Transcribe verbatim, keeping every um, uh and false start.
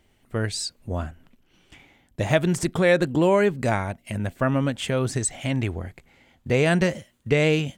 Verse one. The heavens declare the glory of God, and the firmament shows his handiwork. Day unto day